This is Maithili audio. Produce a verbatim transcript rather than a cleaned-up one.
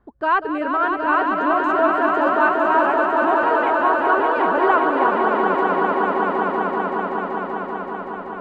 कात निर्माण काज जोर शोर से चलबाक कारण होटल में असामान्य हल्ला हुआ।